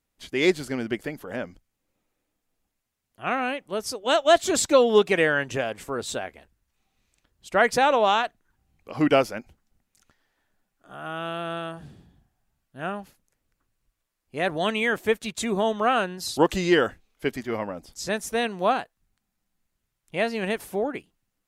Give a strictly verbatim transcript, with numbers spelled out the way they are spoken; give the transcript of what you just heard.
The age is going to be the big thing for him. All right, let's let, let's just go look at Aaron Judge for a second. Strikes out a lot. Who doesn't? Uh, no. He had one year, fifty-two home runs. Rookie year, fifty-two home runs. Since then, what? He hasn't even hit forty.